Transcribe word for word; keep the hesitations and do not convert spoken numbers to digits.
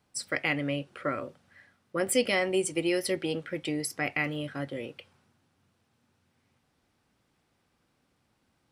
for Anime Pro. Once again, these videos are being produced by Annie Rodrigue.